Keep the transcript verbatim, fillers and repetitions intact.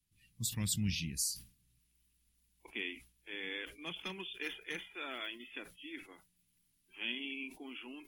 nos próximos dias? Ok. É, nós estamos, essa iniciativa vem em conjunto